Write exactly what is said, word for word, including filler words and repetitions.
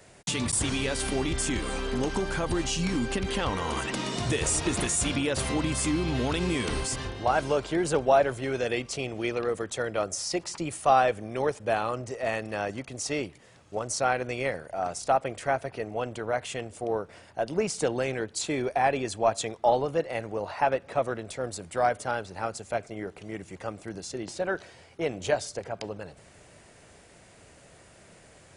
C B S forty-two, local coverage you can count on. This is the C B S forty-two Morning News. Live look, here's a wider view of that eighteen-wheeler overturned on sixty-five northbound, and uh, you can see one side in the air, uh, stopping traffic in one direction for at least a lane or two. Addie is watching all of it, and we'll have it covered in terms of drive times and how it's affecting your commute if you come through the city center in just a couple of minutes.